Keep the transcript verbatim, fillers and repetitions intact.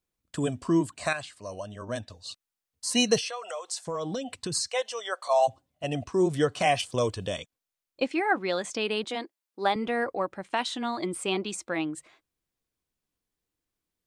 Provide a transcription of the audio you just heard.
to improve cash flow on your rentals. See the show notes for a link to schedule your call and improve your cash flow today. If you're a real estate agent, lender, or professional in Sandy Springs,